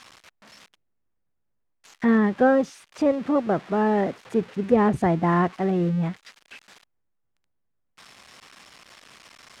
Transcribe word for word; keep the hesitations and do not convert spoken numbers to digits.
อ่าก็เช่นพวกแบบว่าจิตวิทยาสายดาร์กอะไรอย่างเงี้ย